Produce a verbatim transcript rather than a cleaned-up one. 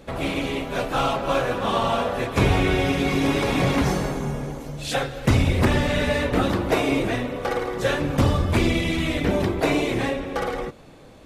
कथा परमार्थ की शक्ति है, भक्ति है, जन्मों की मुक्ति है।